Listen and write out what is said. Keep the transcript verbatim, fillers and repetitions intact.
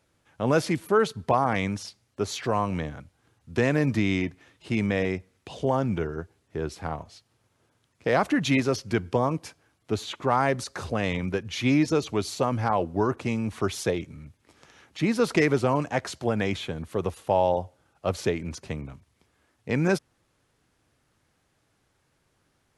unless he first binds the strong man. Then indeed he may plunder his house. Okay, after Jesus debunked the scribes' claim that Jesus was somehow working for Satan, Jesus gave his own explanation for the fall of Satan's kingdom. In this